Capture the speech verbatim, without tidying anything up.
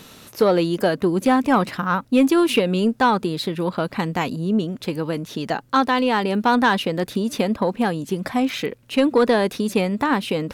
做了一个独家调查，研究选民到底是如何看待移民这个问题的。澳大利亚联邦大选的提前投票已经开始，全国的提前大选